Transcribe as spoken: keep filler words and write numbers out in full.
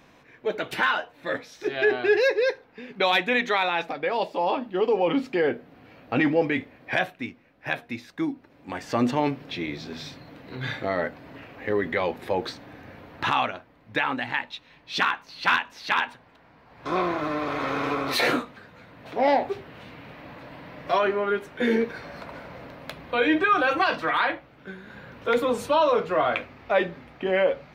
with the pallet first. Yeah. No, I did it dry last time. They all saw. You're the one who's scared. I need one big hefty, hefty scoop. My son's home? Jesus. All right. Here we go, folks. Powder down the hatch. Shots, shots, shots. Oh, you want it? What are you doing? That's not dry. That's supposed to swallow dry. I can't.